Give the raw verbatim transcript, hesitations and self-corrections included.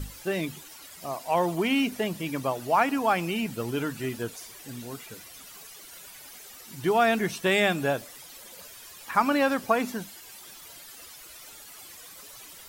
think, uh, are we thinking about, why do I need the liturgy that's in worship? Do I understand that? How many other places?